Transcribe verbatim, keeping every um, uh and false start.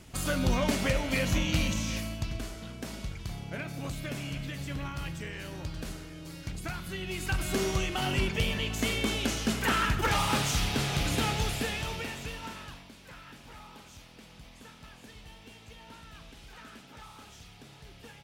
Se mu hloupě uvěříš, nad postelí, kde tě mlátil, ztrácí význam svůj malý bílý kříž. Tak proč znovu si uvěřila? Tak proč sama si nevěděla? Tak proč?